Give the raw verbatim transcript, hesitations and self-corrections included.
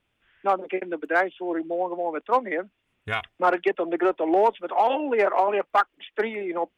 Nou, dan kan de bedrijfsvoering morgen gewoon weer trongen. Ja. Maar het gaat om de grote loods met al die, al die pakken strieën op